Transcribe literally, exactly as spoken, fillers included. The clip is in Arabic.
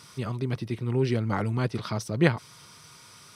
لأنظمة تكنولوجيا المعلومات الخاصة بها.